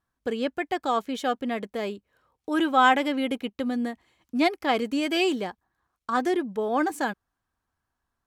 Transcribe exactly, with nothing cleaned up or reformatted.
പ്രിയപ്പെട്ട കോഫി ഷോപ്പിനടുത്തായി ഒരു വാടക വീട് കിട്ടുമെന്ന് ഞാൻ കരുതിയേയില്ല; അതൊരു ബോണസാണ്.